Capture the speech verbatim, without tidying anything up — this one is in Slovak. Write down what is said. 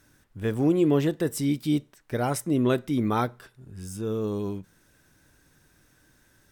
Ve vůni můžete cítit krásný mletý mak z